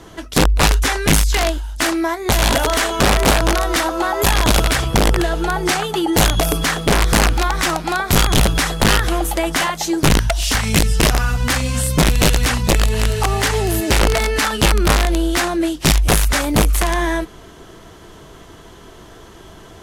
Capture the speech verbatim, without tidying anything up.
Let me straight to my love. Love my love, my love. Love my lady love. My hump, my hump, my humps, they got you. She's got me spending. Oh, spending all your money on me. It's spending time.